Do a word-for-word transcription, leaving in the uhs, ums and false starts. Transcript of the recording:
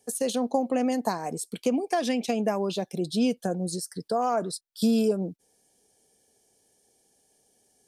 sejam complementares, porque muita gente ainda hoje acredita nos escritórios que